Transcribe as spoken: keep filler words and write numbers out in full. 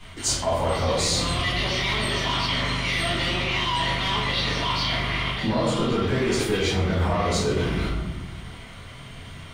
It's awfully close. Most of the biggest fish have been harvested.